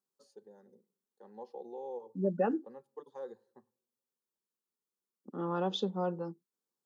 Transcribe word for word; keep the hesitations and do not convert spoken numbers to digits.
ممثل يعني كان ما شاء الله ده بجد؟ فنان في كل حاجة. أنا ما أعرفش الحوار ده.